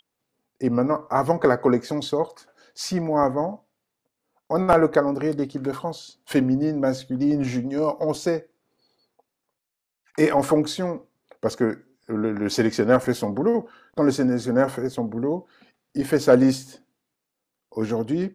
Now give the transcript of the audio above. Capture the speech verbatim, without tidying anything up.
Et maintenant, avant que la collection sorte, six mois avant, on a le calendrier de l'équipe de France. Féminine, masculine, junior, on sait. Et en fonction, parce que le, le sélectionneur fait son boulot, quand le sélectionneur fait son boulot, il fait sa liste. Aujourd'hui,